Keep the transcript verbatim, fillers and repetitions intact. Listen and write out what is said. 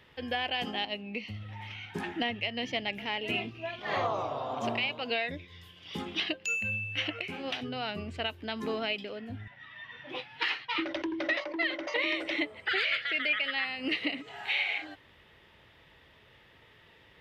Sandara nag nag ano siya naghaling. So kaya pa girl. Oh, ano ang sarap ng buhay doon. No? Sige ka lang.